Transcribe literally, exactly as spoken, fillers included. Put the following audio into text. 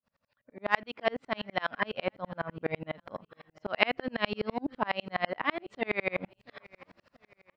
Radical sign lang ay etong number na to. So, eto na yung final answer.